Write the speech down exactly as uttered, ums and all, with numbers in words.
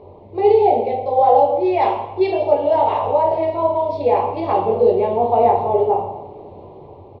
ไม่ได้เห็นแก่ตัวแล้วพี่อ่ะพี่เป็นคนเลือกอ่ะว่าจะให้เข้าห้องเชียร์พี่ถามคนอื่นยังว่าเขาอยากเข้าหรือเปล่า